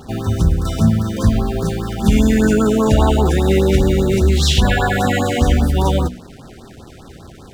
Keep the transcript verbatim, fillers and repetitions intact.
You always shine for me.